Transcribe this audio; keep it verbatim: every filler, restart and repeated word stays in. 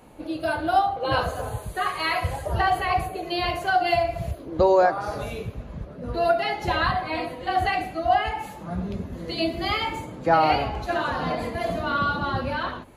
की कर लो प्लस तो x प्लस x कितने x हो गए दो x टोटल चार x प्लस x दो x तीन x चार चार x का जवाब आ गया